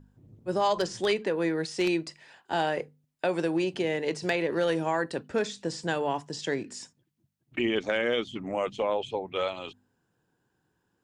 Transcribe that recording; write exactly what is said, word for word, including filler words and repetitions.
With all the sleet that we received uh, over the weekend, it's made it really hard to push the snow off the streets. It has, and what's also done is